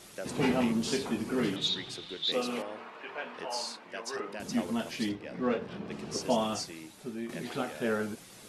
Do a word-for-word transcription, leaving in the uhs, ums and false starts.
That's three hundred sixty degrees. Streaks of good baseball. So it's that's that's how it comes together. The consistency to the exact area.